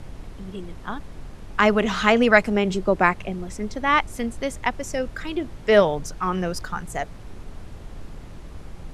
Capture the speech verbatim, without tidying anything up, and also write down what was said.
eating enough, I would highly recommend you go back and listen to that, since this episode kind of builds on those concepts.